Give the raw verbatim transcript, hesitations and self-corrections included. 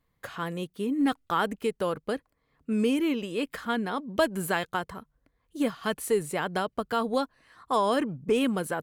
کھانے کے نقاد کے طور پر میرے لیے کھانا بد ذائقہ تھا۔ یہ حد سے زیادہ پکا ہوا اور بے مزہ تھا۔